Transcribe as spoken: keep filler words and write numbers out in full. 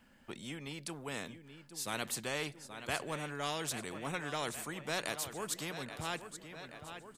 But you need to win. Sign up today, bet one hundred dollars, and get a one hundred dollars free bet at sports gambling pod.